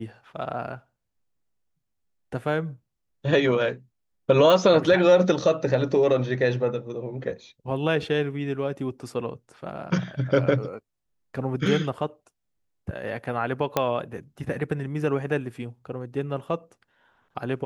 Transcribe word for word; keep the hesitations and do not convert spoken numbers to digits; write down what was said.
فيها ف انت فاهم. ايوه ايوه. فاللي هو اصلا هتلاقي الحق، غيرت الخط خليته اورنج كاش بدل فودافون كاش. والله شايل بيه دلوقتي واتصالات ف كانوا مدينا خط، يعني كان عليه باقة، دي تقريبا الميزة الوحيدة اللي فيهم، كانوا مدينا الخط عليه